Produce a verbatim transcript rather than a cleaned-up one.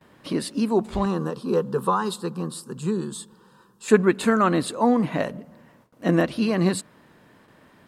his evil plan that he had devised against the Jews should return on his own head, and that he and his